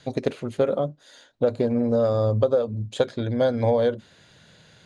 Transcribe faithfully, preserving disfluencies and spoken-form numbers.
كتير في الفرقة، لكن آه، بدأ بشكل ما إن هو يرجع